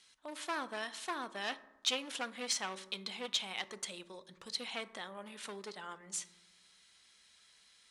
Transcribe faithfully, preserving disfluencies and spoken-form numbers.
"Oh, father, father!" Jane flung herself into her chair at the table and put her head down on her folded arms.